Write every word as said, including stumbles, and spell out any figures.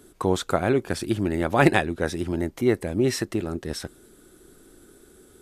koska älykäs ihminen ja vain älykäs ihminen tietää, missä tilanteessa